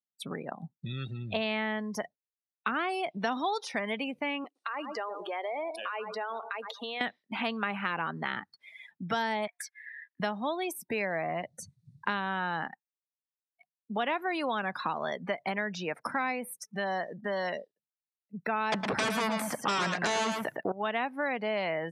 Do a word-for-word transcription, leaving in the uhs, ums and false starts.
it's real. Mm-hmm. And I, the whole Trinity thing, I don't get it. I don't, I can't hang my hat on that. But the Holy Spirit, uh, whatever you want to call it, the energy of Christ, the, the God presence on earth, whatever it is,